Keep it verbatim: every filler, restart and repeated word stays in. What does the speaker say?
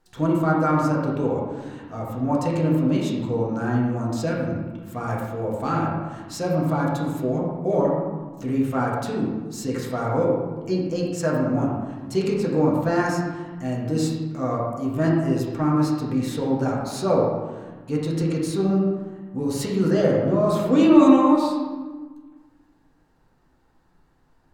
twenty-five dollars at the door. Uh, for more ticket information, call nine one seven, five four five, seven five two four or three five two, six five zero, eight eight seven one. Tickets are going fast, and this uh, event is promised to be sold out. So, get your tickets soon. We'll see you there. Nos fuimos.